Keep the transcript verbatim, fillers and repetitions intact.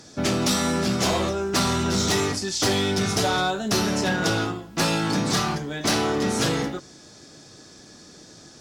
All along the streets, a stranger's filing in the town.